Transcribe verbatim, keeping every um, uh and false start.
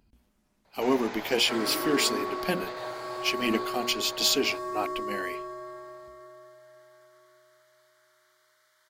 However, because she was fiercely independent, she made a conscious decision not to marry.